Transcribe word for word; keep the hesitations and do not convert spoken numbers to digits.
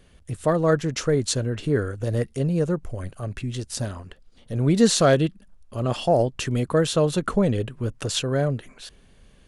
a far larger trade centered here than at any other point on Puget Sound, and we decided on a halt to make ourselves acquainted with the surroundings.